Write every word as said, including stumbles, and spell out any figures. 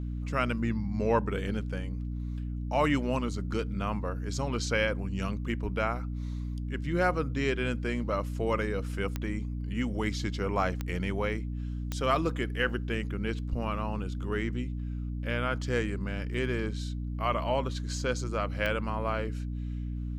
trying to be morbid or anything. All you want is a good number. It's only sad when young people die. If you haven't did anything by forty or fifty, you wasted your life anyway. So I look at everything from this point on as gravy. And I tell you, man, it is, out of all the successes I've had in my life,